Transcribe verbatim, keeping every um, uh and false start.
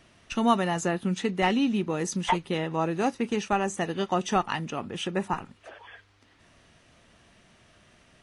شما به نظرتون چه دلیلی باعث میشه که واردات به کشور از طریق قاچاق انجام بشه؟ بفرمایید.